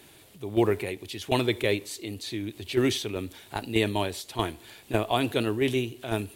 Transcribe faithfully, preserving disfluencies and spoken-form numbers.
the Water Gate, which is one of the gates into the Jerusalem at Nehemiah's time. Now, I'm going to really um,